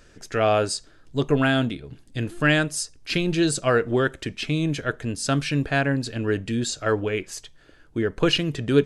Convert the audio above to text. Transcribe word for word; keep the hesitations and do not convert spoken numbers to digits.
Draws, look around you. In France, changes are at work to change our consumption patterns and reduce our waste. We are pushing to do it